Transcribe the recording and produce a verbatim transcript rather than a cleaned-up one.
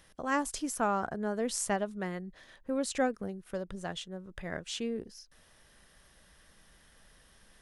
At last he saw another set of men who were struggling for the possession of a pair of shoes.